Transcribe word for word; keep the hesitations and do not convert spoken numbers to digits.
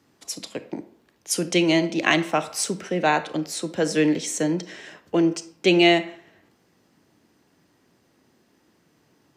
zu drücken. Zu Dingen, die einfach zu privat und zu persönlich sind und Dinge